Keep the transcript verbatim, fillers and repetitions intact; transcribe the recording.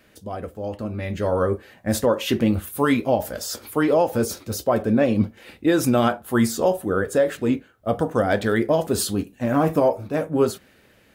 by default on Manjaro and start shipping free Office. Free Office, despite the name, is not free software. It's actually a proprietary Office suite. And I thought that was